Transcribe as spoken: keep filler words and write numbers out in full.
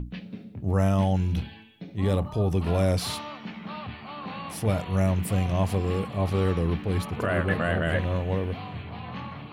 round, you got to pull the glass flat round thing off of the off of there to replace the right, right, right, right. or whatever.